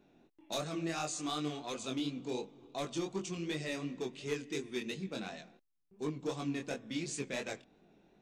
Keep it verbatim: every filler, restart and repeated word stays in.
और हमने आसमानों और जमीन को और जो कुछ उनमें है उनको खेलते हुए नहीं बनाया, उनको हमने तदबीर से पैदा किया।